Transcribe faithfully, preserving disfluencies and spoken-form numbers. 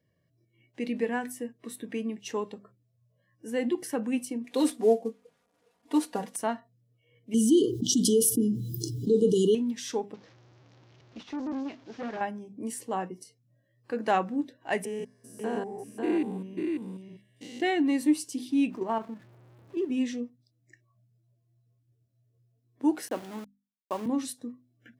перебираться по ступеням четок. Зайду к событиям то сбоку, то с торца. Везде чудесный, благодарение шепот. Еще бы мне заранее не славить, когда обут одет. Читаю наизусть стихи и главы, и вижу. Бог со мной по множеству